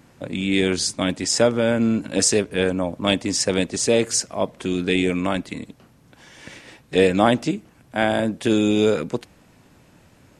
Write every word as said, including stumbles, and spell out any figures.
Years ninety-seven, uh, no, nineteen seventy-six up to the year nineteen ninety, and to put